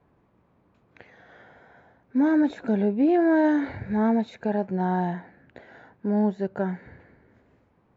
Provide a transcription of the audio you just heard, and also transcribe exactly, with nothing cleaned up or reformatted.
Мамочка любимая, мамочка родная. Музыка.